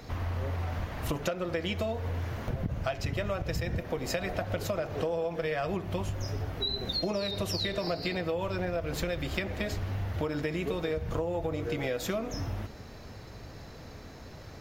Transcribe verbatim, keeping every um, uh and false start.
frustrando el delito al chequear los antecedentes policiales de estas personas, todos hombres adultos. Uno de estos sujetos mantiene dos órdenes de aprehensiones vigentes por el delito de robo con intimidación